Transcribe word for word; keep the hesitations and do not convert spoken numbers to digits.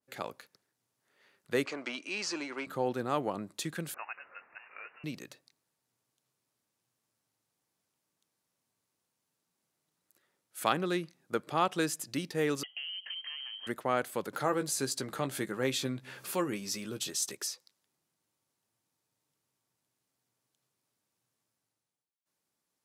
calc. They can be easily recalled in R one to confirm needed. Finally, the part list details required for the current system configuration for easy logistics.